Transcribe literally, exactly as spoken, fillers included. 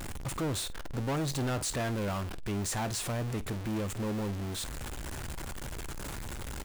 Of course, the boys do not stand around, being satisfied they could be of no more use.